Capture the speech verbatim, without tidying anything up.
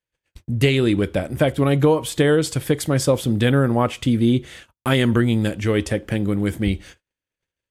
daily with that. In fact, when I go upstairs to fix myself some dinner and watch T V, I am bringing that Joyetech Penguin with me